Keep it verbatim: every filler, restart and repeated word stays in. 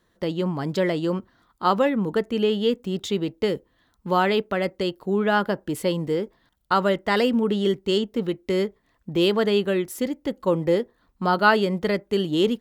த்தையும் மஞ்சளையும் அவள் முகத்திலேயே தீற்றிவிட்டு வாழைப்பழத்தைக் கூழாகப் பிசைந்து அவள் தலைமுடியில் தேய்த்துவிட்டு தேவதைகள் சிரித்துக்கொண்டு மகா யந்திரத்தில் ஏறிக்.